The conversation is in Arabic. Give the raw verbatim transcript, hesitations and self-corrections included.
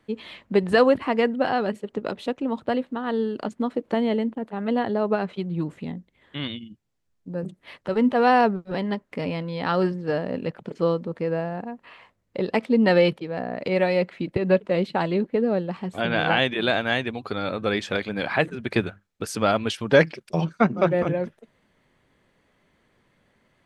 بتزود حاجات بقى، بس بتبقى بشكل مختلف مع الأصناف التانية اللي انت هتعملها، لو بقى في ضيوف يعني. امم. بس. طب انت بقى بما انك يعني عاوز الاقتصاد وكده، الأكل النباتي بقى ايه رأيك فيه؟ تقدر تعيش عليه وكده ولا حاسس انا انه لا؟ عادي، لا انا عادي ممكن اقدر اعيش على اكل، حاسس بكده بس بقى مش متاكد طبعا. ما جربت.